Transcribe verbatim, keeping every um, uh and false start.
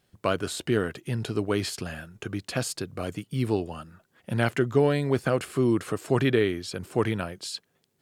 by the Spirit into the wasteland to be tested by the evil one, and after going without food for forty days and forty nights,